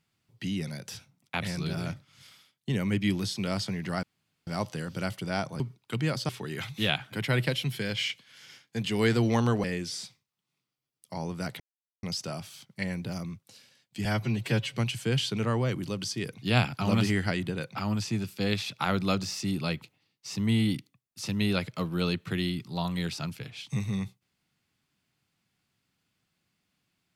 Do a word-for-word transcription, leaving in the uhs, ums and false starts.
be in it. Absolutely. And, uh, you know, maybe you listen to us on your drive out there, but after that, like, go be outside for you. Yeah. Go try to catch some fish, enjoy the warmer ways, all of that kind of stuff. And um, if you happen to catch a bunch of fish, send it our way. We'd love to see it. Yeah. I'd love to hear how you did it. I want to see the fish. I would love to see, like, send me, send me like a really pretty long ear sunfish. Mm-hmm.